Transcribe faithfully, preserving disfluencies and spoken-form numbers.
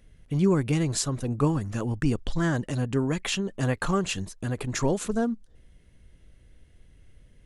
and you are getting something going that will be a plan and a direction and a conscience and a control for them,